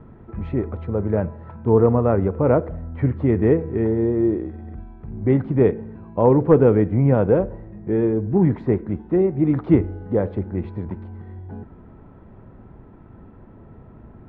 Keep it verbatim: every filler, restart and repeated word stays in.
bir şey açılabilen doğramalar yaparak Türkiye'de e, belki de Avrupa'da ve dünyada e, bu yükseklikte bir ilki gerçekleştirdik.